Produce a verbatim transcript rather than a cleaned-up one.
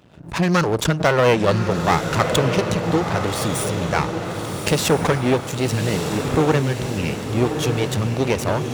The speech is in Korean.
팔만 오천 달러의 연봉과 각종 혜택도 받을 수 있습니다. 캐시 호컬 뉴욕 주지사는 이 프로그램을 통해 뉴욕주 및 전국에서